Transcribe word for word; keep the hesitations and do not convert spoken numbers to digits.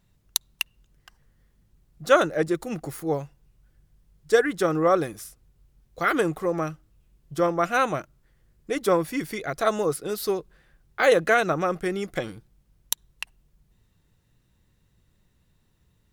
John Agyekum Kufuor, Jerry John Rawlings, Kwame Nkrumah, John Mahama ne John Fifi Atamos nso ayɛ Ghana mampanin panyin.